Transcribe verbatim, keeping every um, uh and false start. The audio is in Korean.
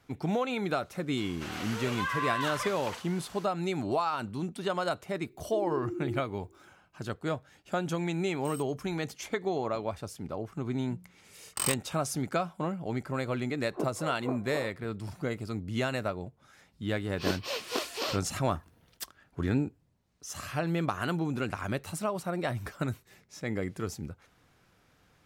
굿모닝입니다. 테디. 임지영님, 테디 안녕하세요. 김소담님, 와, 눈 뜨자마자 테디 콜이라고 하셨고요. 현종민님, 오늘도 오프닝 멘트 최고라고 하셨습니다. 오프닝 괜찮았습니까? 오늘 오미크론에 걸린 게 내 탓은 아닌데 그래도 누군가에 계속 미안하다고 이야기해야 되는 그런 상황. 우리는 삶의 많은 부분들을 남의 탓을 하고 사는 게 아닌가 하는 생각이 들었습니다.